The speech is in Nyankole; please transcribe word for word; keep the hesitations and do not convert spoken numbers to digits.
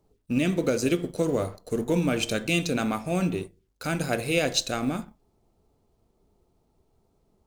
n'emboga ziri kukorwa kuruga omu majuta g'ente na mahonde kandi hariho eya kitama